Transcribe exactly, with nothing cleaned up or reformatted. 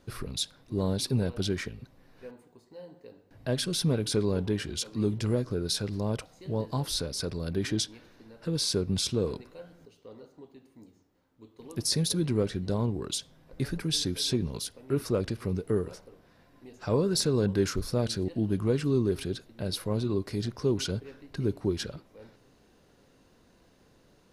The difference lies in their position. Axosymmetric satellite dishes look directly at the satellite, while offset satellite dishes have a certain slope. It seems to be directed downwards if it receives signals reflected from the Earth. However, the satellite dish reflector will be gradually lifted as far as it is located closer to the equator.